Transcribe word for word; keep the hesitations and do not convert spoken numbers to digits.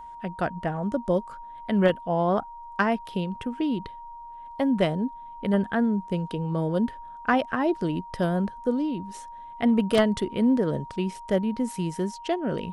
I got down the book and read all I came to read. And then, in an unthinking moment, I idly turned the leaves and began to indolently study diseases generally.